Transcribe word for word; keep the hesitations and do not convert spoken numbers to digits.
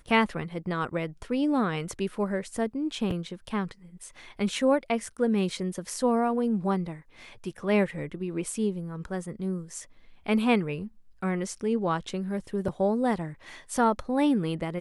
Catherine had not read three lines before her sudden change of countenance and short exclamations of sorrowing wonder declared her to be receiving unpleasant news, and Henry, earnestly watching her through the whole letter, saw plainly that